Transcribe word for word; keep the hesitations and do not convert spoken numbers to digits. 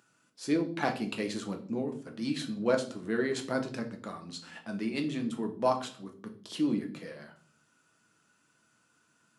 Sealed packing cases went north and east and west to various Pantotechnicons, and the engines were boxed with peculiar care.